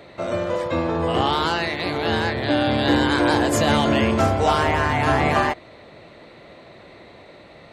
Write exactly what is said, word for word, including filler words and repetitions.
Tell me why I